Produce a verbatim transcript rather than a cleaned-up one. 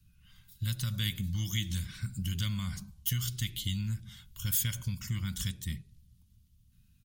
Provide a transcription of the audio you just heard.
L'Atabeg bouride de Dama Turtekin préfère conclure un traité.